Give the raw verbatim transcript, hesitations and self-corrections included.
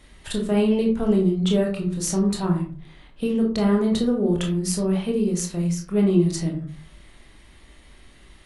After vainly pulling and jerking for some time, he looked down into the water and saw a hideous face grinning at him.